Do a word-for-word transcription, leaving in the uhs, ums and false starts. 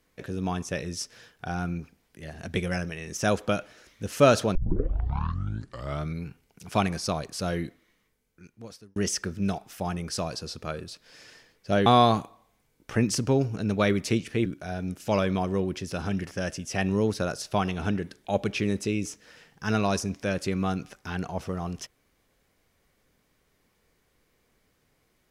because the mindset is um, yeah a bigger element in itself. But the first one, um, finding a site. So what's the risk of not finding sites, I suppose? So our principle and the way we teach people, um, follow my rule, which is the one hundred thirty ten rule. So that's finding one hundred opportunities, analysing thirty a month, and offering on ten.